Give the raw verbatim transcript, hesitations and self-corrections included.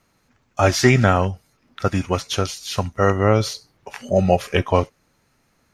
I see now that it was just some perverse form of egot.